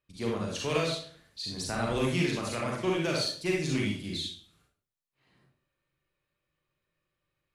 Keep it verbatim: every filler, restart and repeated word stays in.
δικαιώματα της χώρας συνιστά ένα αποδογύρισμα της πραγματικότητας και της λογικής.